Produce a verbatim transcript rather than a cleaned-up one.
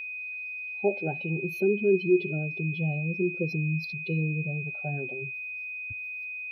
Hot racking is sometimes utilised in jails and prisons to deal with overcrowding.